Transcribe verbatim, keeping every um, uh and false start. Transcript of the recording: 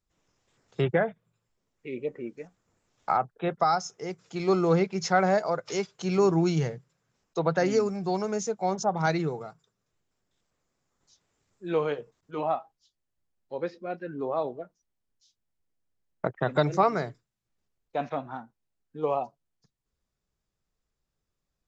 ठीक है। ठीक है ठीक है। आपके पास एक किलो लोहे की छड़ है और एक किलो रुई है। तो बताइए हम्म। उन दोनों में से कौन सा भारी होगा। लोहे। लोहा। ऑब्वियस बात है, लोहा होगा। अच्छा, सिंपल है। कंफर्म है। कंफर्म, हाँ। लोहा।